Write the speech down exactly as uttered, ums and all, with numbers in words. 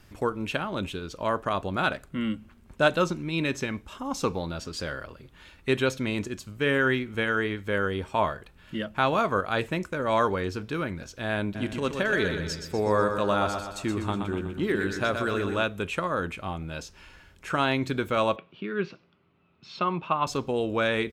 important challenges are problematic. Hmm. That doesn't mean it's impossible necessarily. It just means it's very, very, very hard. Yep. However, I think there are ways of doing this, and, and utilitarians, utilitarians for the last two hundred years have really led the charge on this, trying to develop, here's some possible way